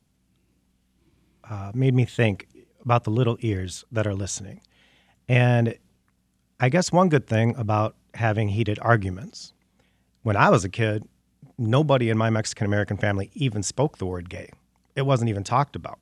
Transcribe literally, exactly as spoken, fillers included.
uh, made me think about the little ears that are listening. And I guess one good thing about having heated arguments, when I was a kid, nobody in my Mexican-American family even spoke the word gay. It wasn't even talked about.